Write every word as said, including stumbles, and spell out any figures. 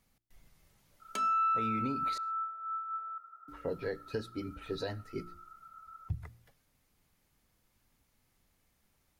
A unique project has been presented.